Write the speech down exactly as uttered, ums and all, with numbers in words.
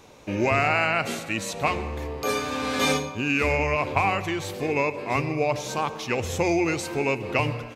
Wasty skunk, your heart is full of unwashed socks, your soul is full of gunk.